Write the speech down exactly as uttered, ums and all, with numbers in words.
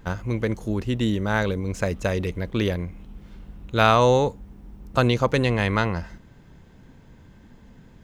อ่ะมึงเป็นครูที่ดีมากเลยมึงใส่ใจเด็กนักเรียนแล้วตอนนี้เขาเป็นยังไงมั่งอ่ะ